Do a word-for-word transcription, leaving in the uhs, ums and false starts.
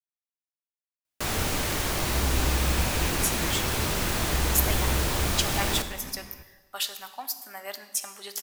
Постоянно. Чем раньше произойдет ваше знакомство, наверное, тем будет